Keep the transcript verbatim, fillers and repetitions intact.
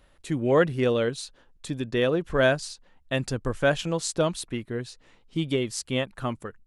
To ward healers, to the daily press, and to professional stump speakers, he gave scant comfort.